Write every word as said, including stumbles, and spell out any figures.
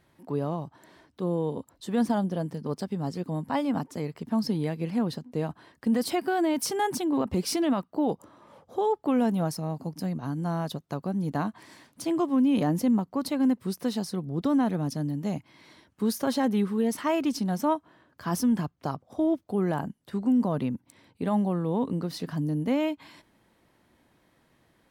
고요. 또 주변 사람들한테도 어차피 맞을 거면 빨리 맞자 이렇게 평소에 이야기를 해오셨대요. 근데 최근에 친한 친구가 백신을 맞고 호흡곤란이 와서 걱정이 많아졌다고 합니다. 친구분이 얀센 맞고 최근에 부스터샷으로 모더나를 맞았는데 부스터샷 이후에 사 일이 지나서 가슴 답답, 호흡곤란, 두근거림 이런 걸로 응급실 갔는데